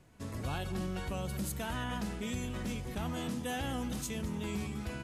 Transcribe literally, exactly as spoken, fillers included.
Riding across the sky, he'll be coming down the chimney.